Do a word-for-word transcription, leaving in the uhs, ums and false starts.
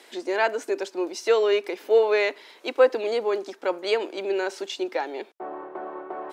жизнерадостные, то, что мы веселые, кайфовые, и поэтому не было никаких проблем именно с учениками.